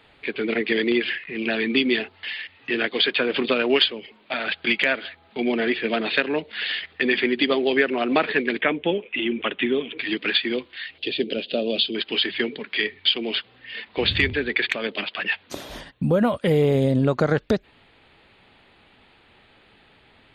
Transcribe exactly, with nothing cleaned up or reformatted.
que tendrán que venir en la vendimia y en la cosecha de fruta de hueso a explicar cómo narices van a hacerlo. En definitiva, un gobierno al margen del campo y un partido que yo presido que siempre ha estado a su disposición porque somos conscientes de que es clave para España. Bueno, eh, en lo que respecta